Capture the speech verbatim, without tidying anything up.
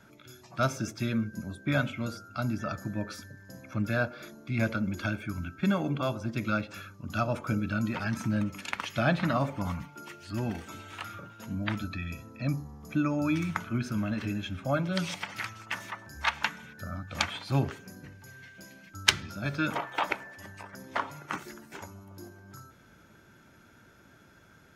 das System, den U S B-Anschluss an diese Akkubox. Von der, die hat dann metallführende Pinne oben drauf, das seht ihr gleich. Und darauf können wir dann die einzelnen Steinchen aufbauen. So, Mode de Employee, Grüße meine italienischen Freunde. Da, Deutsch. So, die Seite.